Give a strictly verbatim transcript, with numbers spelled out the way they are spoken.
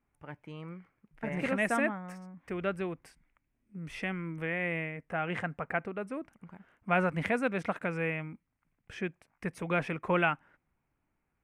פרטים. את נכנסת, תעודת זהות, שם ותאריך הנפקת תעודת זהות, ואז את נכנסת ויש לך כזה פשוט תצוגה של כל